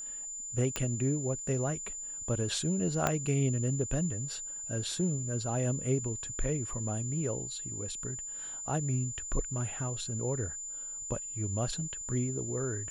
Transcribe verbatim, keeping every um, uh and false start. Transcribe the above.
They can do what they like. But as soon as I gain an independence, as soon as I am able to pay for my meals, he whispered, I mean to put my house in order. But you mustn't breathe a word.